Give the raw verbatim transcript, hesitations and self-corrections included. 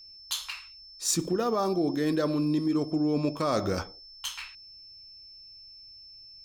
Sikulaba ng'ogenda mu nnimiro ku lw'omukaaga.